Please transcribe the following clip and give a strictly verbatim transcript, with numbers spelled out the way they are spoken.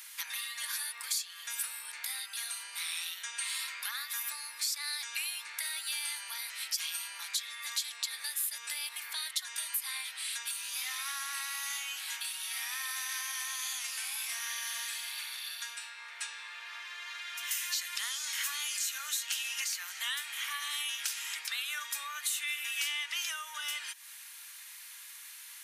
没有喝过幸福的牛奶，刮风下雨的夜晚，小黑猫只能吃着垃圾堆里发臭的菜。咿呀咿呀咿呀，小男孩就是一个小男孩，没有过去也没有未来。